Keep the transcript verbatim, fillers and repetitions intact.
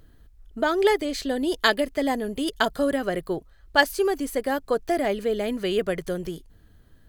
బంగ్లాదేశ్లోని అగర్తలా నుండి అఖౌరా వరకు పశ్చిమ దిశగా కొత్త రైల్వే లైన్ వేయబడుతోంది.